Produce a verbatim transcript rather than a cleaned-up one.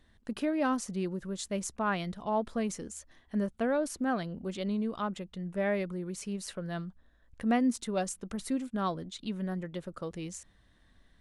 The curiosity with which they spy into all places, and the thorough smelling which any new object invariably receives from them, commends to us the pursuit of knowledge even under difficulties.